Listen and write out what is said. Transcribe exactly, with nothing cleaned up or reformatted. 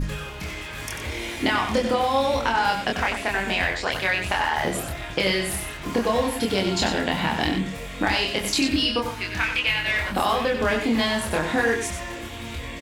Now, the goal of a Christ-centered marriage, like Gary says, is the goal is to get each other to heaven, right? It's two people who come together with all their brokenness, their hurts,